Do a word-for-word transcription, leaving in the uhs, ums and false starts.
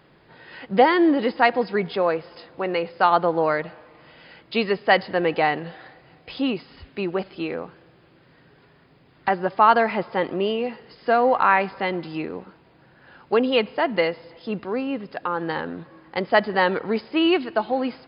Then the disciples rejoiced when they saw the Lord. Jesus said to them again, "Peace be with you. As the Father has sent me, so I send you." When he had said this, he breathed on them and said to them, "Receive the Holy Spirit.